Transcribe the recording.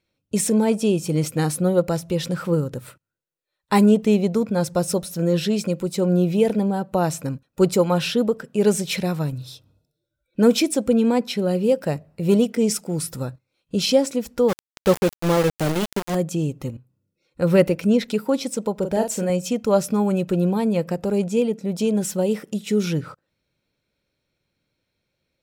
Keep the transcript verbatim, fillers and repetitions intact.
и самодеятельность на основе поспешных выводов. Они-то и ведут нас по собственной жизни путем неверным и опасным, путем ошибок и разочарований. Научиться понимать человека – великое искусство, и счастлив тот, кто хоть в малой талике владеет им. В этой книжке хочется попытаться найти ту основу непонимания, которая делит людей на своих и чужих.